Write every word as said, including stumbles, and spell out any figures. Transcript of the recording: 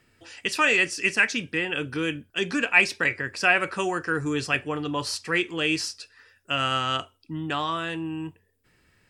It's funny. It's it's actually been a good a good icebreaker because I have a coworker who is like one of the most straight-laced, uh, non